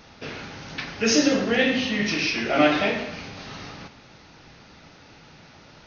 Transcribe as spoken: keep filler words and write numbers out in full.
This is a really huge issue, and I think